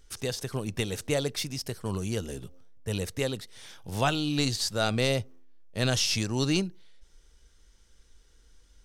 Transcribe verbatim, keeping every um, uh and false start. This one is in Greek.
τεχνο... η τελευταία λέξη της τεχνολογίας λέει το. Τελευταία λέξη. Βάλεις δαμέ ένα σιρούδιν